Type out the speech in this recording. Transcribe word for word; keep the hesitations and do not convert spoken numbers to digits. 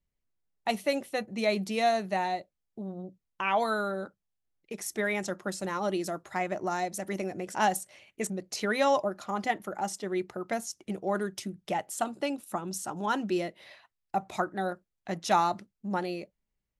I think that the idea that our experience or personalities, our private lives, everything that makes us is material or content for us to repurpose in order to get something from someone, be it a partner, a job, money,